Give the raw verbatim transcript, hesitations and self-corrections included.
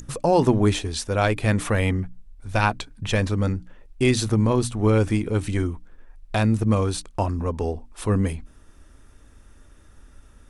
Of all the wishes that I can frame, that, gentlemen, is the most worthy of you, and the most honourable for me.